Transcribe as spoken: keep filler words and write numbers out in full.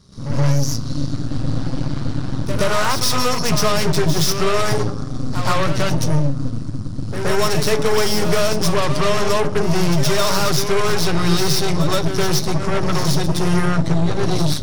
that are absolutely trying to destroy our country. They want to take away your guns while throwing open the jailhouse doors and releasing bloodthirsty criminals into your communities.